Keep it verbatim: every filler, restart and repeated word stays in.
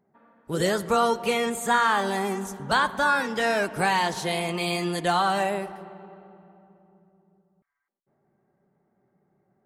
Well, there's broken silence by thunder crashing in the dark.